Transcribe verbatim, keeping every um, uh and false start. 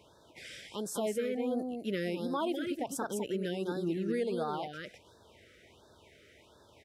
And so, and so then, then, you know, you might even pick up something that you know that you really, really like. like